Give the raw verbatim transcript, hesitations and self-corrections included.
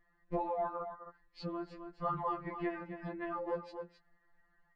Four. So let's unlock again, and now let's